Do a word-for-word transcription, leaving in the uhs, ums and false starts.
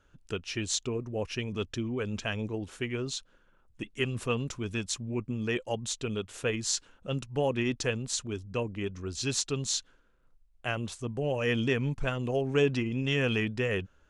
that she stood watching the two entangled figures, the infant with its woodenly obstinate face and body tense with dogged resistance, and the boy limp and already nearly dead.